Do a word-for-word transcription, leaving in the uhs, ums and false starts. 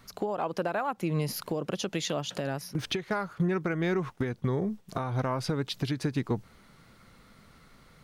skôr, alebo teda relatívne skôr. Prečo prišiel až teraz? V Čechách měl premiéru v květnu a hrál se ve čtyřiceti